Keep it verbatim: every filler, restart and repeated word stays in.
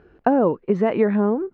Oh, is that your home?